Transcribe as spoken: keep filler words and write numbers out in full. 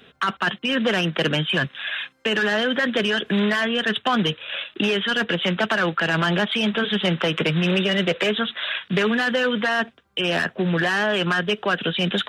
a partir de la intervención. Pero la deuda anterior nadie responde y eso representa para Bucaramanga ciento sesenta y tres mil millones de pesos de una deuda eh, acumulada de más de cuatrocientos